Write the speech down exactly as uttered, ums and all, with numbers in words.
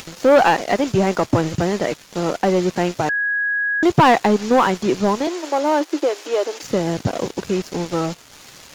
So I, I think behind got points, but then the actual identifying part. Only part I know I did wrong, then walao I still get B, I damn sad, but okay, it's over.